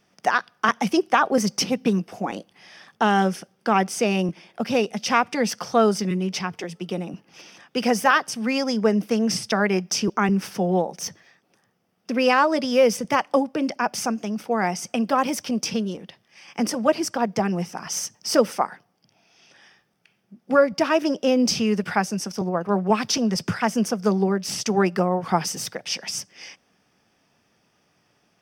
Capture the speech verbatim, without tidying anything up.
that, I think that was a tipping point of God saying, okay, a chapter is closed and a new chapter is beginning. Because that's really when things started to unfold. The reality is that that opened up something for us, and God has continued. And so what has God done with us so far? We're diving into the presence of the Lord. We're watching this presence of the Lord story go across the scriptures.